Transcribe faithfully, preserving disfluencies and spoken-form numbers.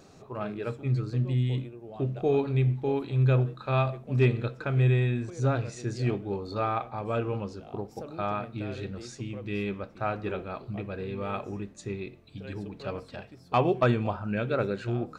kurangira kw'inzozi mbi kuko nibwo ingaruka ndengakamere zahise ziyogoza abari bamaze kurokoka iyo jenoside batageraga undi bareba uretse igihugu cyababyaye abo ayo mahano yagaragaje